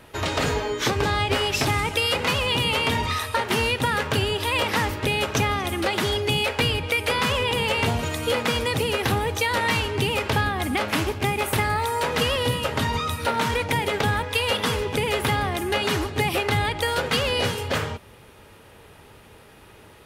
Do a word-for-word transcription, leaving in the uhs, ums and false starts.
हमारी शादी में अभी बाकी है हफ्ते, चार महीने बीत गए, ये दिन भी हो जाएंगे पार, न फिर तरसाऊंगी और करवा के इंतजार मैं यूं पहना दूंगी।